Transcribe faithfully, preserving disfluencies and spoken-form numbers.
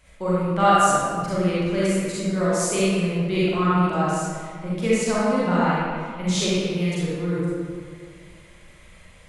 Or he thought so, until he had placed the two girls safely in the big army bus, and kissed Helen goodbye, and shaken hands with Ruth.